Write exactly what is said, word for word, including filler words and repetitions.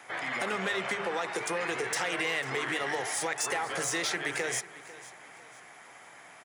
I know many people like to throw to the tight end, maybe in a little flexed out position because